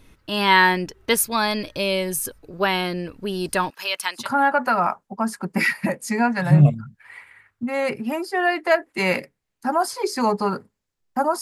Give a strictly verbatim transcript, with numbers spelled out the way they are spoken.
And this one is when we don't pay attention. 考え方がおかしくて違うじゃないですか。で、編集ライターって楽しい仕事、楽し